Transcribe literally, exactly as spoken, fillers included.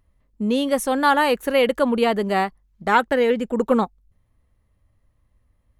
நீங்க சொன்னாலாம் எக்ஸ்ரே எடுக்க முடியாதுங்க, டாக்டர் எழுதி குடுக்கணும்.